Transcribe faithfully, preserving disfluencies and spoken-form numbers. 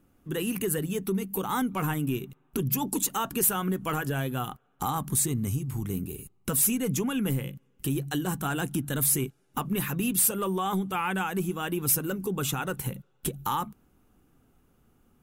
जिब्राइल के जरिए तुम्हें कुरान पढ़ाएंगे, तो जो कुछ आपके सामने पढ़ा जाएगा आप उसे नहीं भूलेंगे। तफसीर जुमल में है कि ये अल्लाह ताला की तरफ से अपने हबीब सल्लल्लाहु ताला अलैहि वसल्लम को बशारत है कि आप